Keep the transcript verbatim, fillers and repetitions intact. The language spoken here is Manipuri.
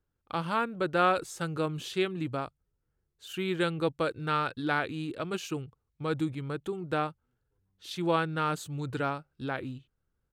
ꯑꯍꯥꯟꯕꯗ ꯁꯪꯒꯝ ꯁꯦꯝꯂꯤꯕ ꯁ꯭ꯔꯤꯔꯪꯒꯄꯠꯅꯥ ꯂꯥꯛꯏ ꯑꯃꯁꯨꯡ ꯃꯗꯨꯒꯤ ꯃꯇꯨꯡꯗ ꯁꯤꯋꯥꯅꯥꯁꯃꯨꯗ꯭ꯔ ꯂꯥꯛꯏ꯫